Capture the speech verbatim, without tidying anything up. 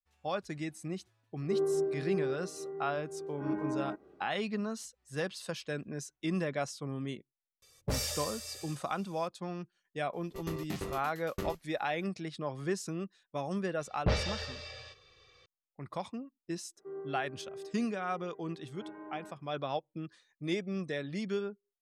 Heute geht es nicht um nichts Geringeres als um unser eigenes Selbstverständnis in der Gastronomie. Um Stolz, um Verantwortung, ja, und um die Frage, ob wir eigentlich noch wissen, warum wir das alles machen. Und Kochen ist Leidenschaft, Hingabe und ich würde einfach mal behaupten, neben der Liebe